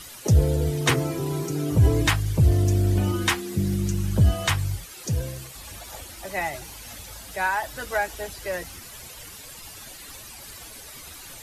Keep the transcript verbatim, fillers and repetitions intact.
Okay, got the breakfast good.